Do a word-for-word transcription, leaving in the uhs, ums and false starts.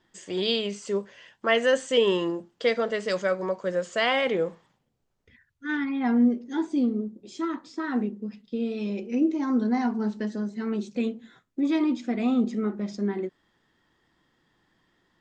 Difícil, mas assim, o que aconteceu? Foi alguma coisa sério? Ah, é, hum, assim, chato, sabe? Porque eu entendo, né? Algumas pessoas realmente têm um gênio diferente, uma personalidade.